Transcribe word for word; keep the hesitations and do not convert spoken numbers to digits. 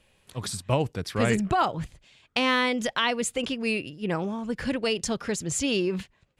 Oh, because it's both. That's right. Because it's both. And I was thinking we, you know, well, we could wait till Christmas Eve